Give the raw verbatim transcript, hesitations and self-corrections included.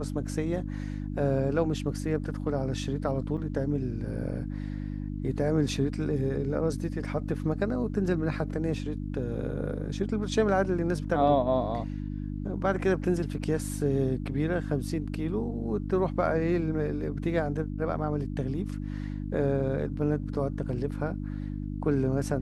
بس مكسية. آآ لو مش مكسية بتدخل على الشريط على طول يتعمل يتعمل شريط ال الأقراص دي تتحط في مكنة وتنزل من الناحية التانية شريط شريط البرشام العادي اللي الناس بتاخده. آه، آه، آه. بعد كده بتنزل في أكياس كبيرة خمسين كيلو وتروح بقى إيه الم ال بتيجي عندنا بقى معمل التغليف. آآ البنات بتقعد تغلفها كل مثلًا